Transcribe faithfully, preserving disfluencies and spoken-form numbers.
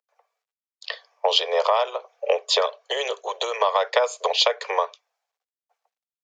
En général, on tient une ou deux maracas dans chaque main.